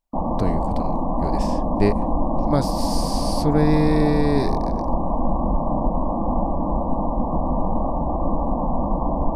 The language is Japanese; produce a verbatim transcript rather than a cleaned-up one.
ということのようです。で、まあ、それ